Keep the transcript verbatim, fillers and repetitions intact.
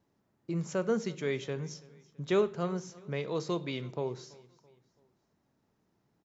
In certain situations, jail terms may also be imposed.